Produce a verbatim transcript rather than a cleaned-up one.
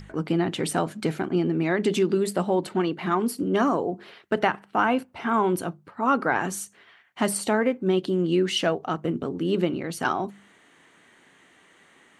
looking at yourself differently in the mirror. Did you lose the whole twenty pounds? No, but that five pounds of progress has started making you show up and believe in yourself.